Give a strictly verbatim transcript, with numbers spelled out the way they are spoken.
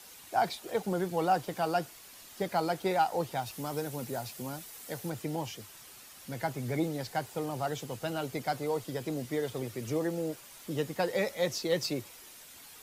Εντάξει, έχουμε πει πολλά και καλά και, καλά και όχι άσχημα, δεν έχουμε πει άσχημα. Έχουμε θυμώσει. Με κάτι γκρίνιες, κάτι θέλω να βαρέσω το πέναλτι, κάτι όχι γιατί μου πήρε στο γλυφιτζούρι μου. Γιατί, ε, έτσι, έτσι.